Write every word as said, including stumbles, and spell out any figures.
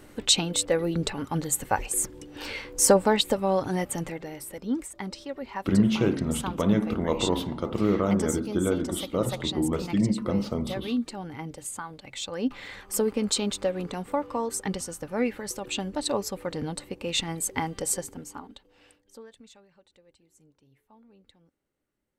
change the ringtone on this device. So first of all, let's enter the settings, and here we have Примечательно, что по некоторым вопросам, которые ранее разделяли государства, был достигнут консенсус. The ringtone and the sound actually. So we can change the ringtone for calls, and this is the very first option, but also for the notifications and the system sound. So let me show you how to do it using the phone ringtone